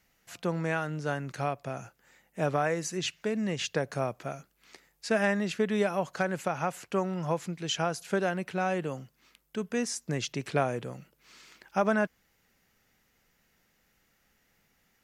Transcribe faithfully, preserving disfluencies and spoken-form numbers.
Haftung mehr an seinen Körper. Er weiß, ich bin nicht der Körper. So ähnlich wie du ja auch keine Verhaftung hoffentlich hast für deine Kleidung. Du bist nicht die Kleidung. Aber natürlich